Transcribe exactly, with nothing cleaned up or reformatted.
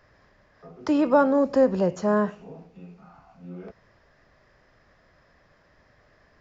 Ты ебанутая блядь, а